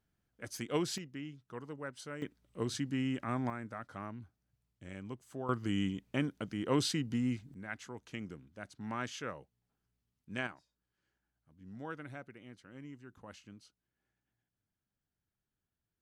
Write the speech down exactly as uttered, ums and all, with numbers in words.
That's the O C B. Go to the website, O C B online dot com, and look for the the O C B Natural Kingdom. That's my show. Now, I'll be more than happy to answer any of your questions.